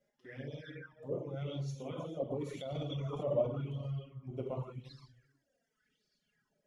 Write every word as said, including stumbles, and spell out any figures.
É, bom, né? A história foi dois caras no meu trabalho no, no departamento.